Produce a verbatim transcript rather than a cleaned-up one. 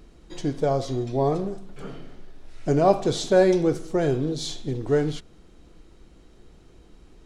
two thousand one, and after staying with friends in Greenwich